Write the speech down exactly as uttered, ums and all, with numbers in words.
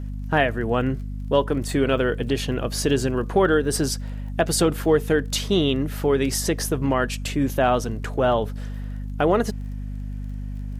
Hi, everyone. Welcome to another edition of Citizen Reporter. This is episode four thirteen for the sixth of March, two thousand twelve. I wanted to...